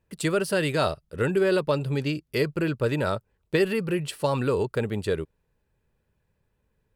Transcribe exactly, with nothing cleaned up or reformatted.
చివరిసారిగా రెండువేల పంతొమ్మిది ఏప్రిల్ పదిన పెర్రీ బ్రిడ్జ్ ఫార్మ్లో కనిపించారు.